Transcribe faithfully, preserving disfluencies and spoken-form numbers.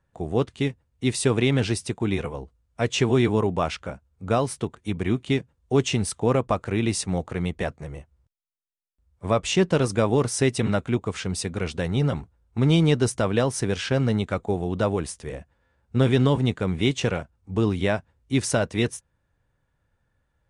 водки и все время жестикулировал, отчего его рубашка, галстук и брюки очень скоро покрылись мокрыми пятнами. Вообще-то разговор с этим наклюкавшимся гражданином мне не доставлял совершенно никакого удовольствия, но виновником вечера был я, и в соответствии